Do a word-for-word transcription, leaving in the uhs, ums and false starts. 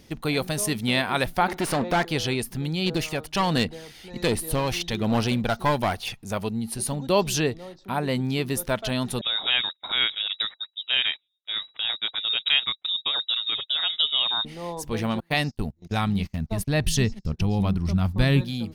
szybko i ofensywnie, ale fakty są takie, że jest mniej doświadczony i to jest coś, czego może im brakować. Zawodnicy są dobrzy, ale niewystarczająco z poziomem Chętu. Dla mnie Chęt jest lepszy, to czołowa drużyna w Belgii.